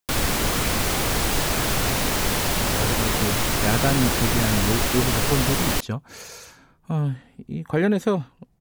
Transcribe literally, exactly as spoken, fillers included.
야당이 제기한 요구 조건들이 있죠. 어, 이 관련해서